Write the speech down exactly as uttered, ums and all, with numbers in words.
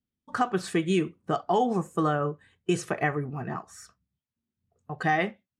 cup is for you. The overflow is for everyone else. Okay?